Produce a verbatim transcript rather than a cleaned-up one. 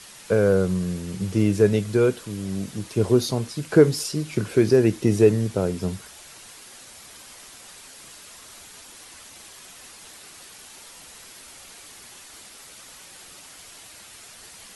euh, des anecdotes ou, ou tes ressentis comme si tu le faisais avec tes amis, par exemple.